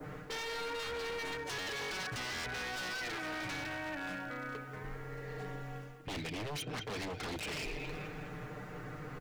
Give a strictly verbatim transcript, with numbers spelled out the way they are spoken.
Bienvenidos a Código Country.